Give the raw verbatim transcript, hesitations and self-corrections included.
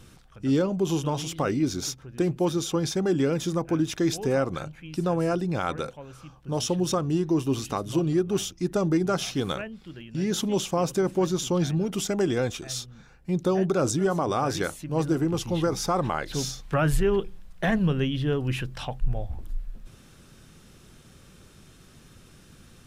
E ambos os nossos países têm posições semelhantes na política externa, que não é alinhada. Nós somos amigos dos Estados Unidos e também da China. E isso nos faz ter posições muito semelhantes. Então, o Brasil e a Malásia, nós devemos conversar mais. Brasil and Malaysia, we should talk more.